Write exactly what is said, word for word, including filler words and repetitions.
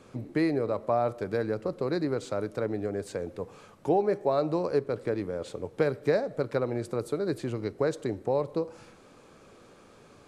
L'impegno da parte degli attuatori è di versare tre milioni e cento. Come, quando e perché riversano? Perché? Perché l'amministrazione ha deciso che questo importo